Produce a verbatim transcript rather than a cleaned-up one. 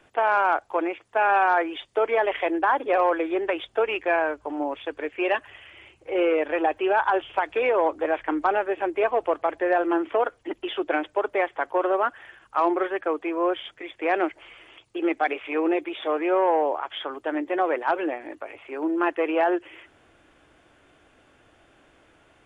esta, con esta historia legendaria o leyenda histórica, como se prefiera, eh, relativa al saqueo de las campanas de Santiago por parte de Almanzor y su transporte hasta Córdoba a hombros de cautivos cristianos. Y me pareció un episodio absolutamente novelable, me pareció un material